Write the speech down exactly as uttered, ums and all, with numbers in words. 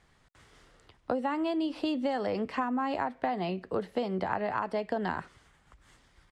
Oedd angen i chi ddilyn camau arbennig wrth fynd ar yr adeg yna.